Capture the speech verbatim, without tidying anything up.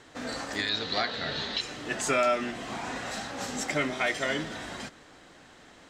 It is a black card. It's um, it's kind of a high card.